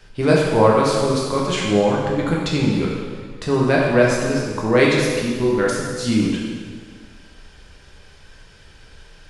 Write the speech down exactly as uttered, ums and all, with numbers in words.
He left orders for the Scottish War to be continued, till that restless and courageous people were subdued.